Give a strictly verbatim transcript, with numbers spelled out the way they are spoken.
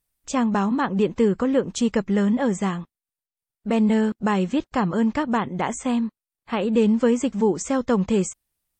Trang báo mạng điện tử có lượng truy cập lớn ở dạng banner, bài viết. Cảm ơn các bạn đã xem. Hãy đến với dịch vụ ét e o tổng thể